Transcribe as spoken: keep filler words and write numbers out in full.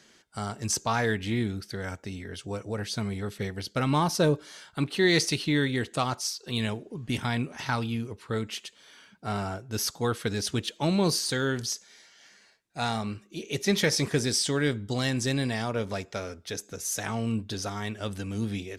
uh, inspired you throughout the years? What What are some of your favorites? But I'm also I'm curious to hear your thoughts, you know, behind how you approached uh, the score for this, which almost serves. Um, it's interesting because it sort of blends in and out of like the just the sound design of the movie. It